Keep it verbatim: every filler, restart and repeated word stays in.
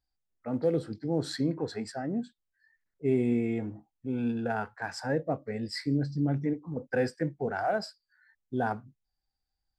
pronto de los últimos cinco o seis años. Eh, La Casa de Papel, si no estoy mal, tiene como tres temporadas. La